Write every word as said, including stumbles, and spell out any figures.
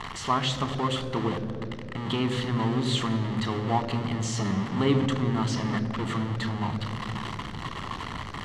slashed the horse with the whip, and gave him a loose rein until walking in sin lay between us and that quivering tumult.